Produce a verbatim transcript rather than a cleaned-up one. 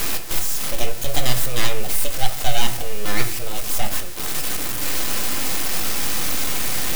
für den internationalen Musikwettbewerb in March neunzehnhundertsechsundsiebzig.